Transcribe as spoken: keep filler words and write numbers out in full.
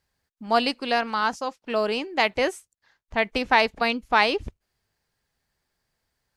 molecular mass of chlorine, that is thirty-five point five.